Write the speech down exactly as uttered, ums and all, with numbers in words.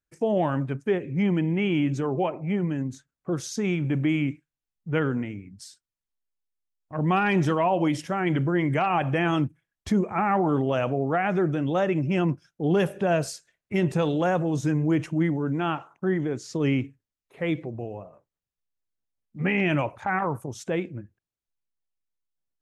formed to fit human needs or what humans perceive to be their needs. Our minds are always trying to bring God down to our level rather than letting Him lift us into levels in which we were not previously capable of. Man, a powerful statement.